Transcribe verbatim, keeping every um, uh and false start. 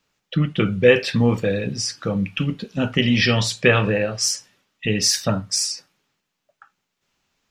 Toute bête mauvaise, comme toute intelligence perverse, est sphinx.